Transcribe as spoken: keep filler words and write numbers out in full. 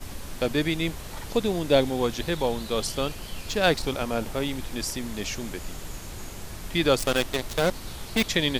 و ببینیم خودمون در مواجهه با اون داستان چه عکس العمل‌هایی میتونستیم نشون بدیم. توی داستان کنکر یک چنین